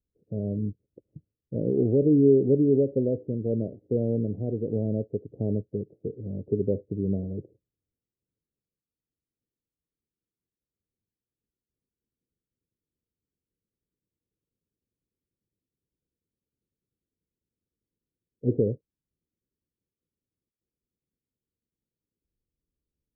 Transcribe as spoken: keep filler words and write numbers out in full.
Um, uh, what are your what are your recollections on that film, and how does it line up with the comic books uh, to the best of your knowledge? Okay.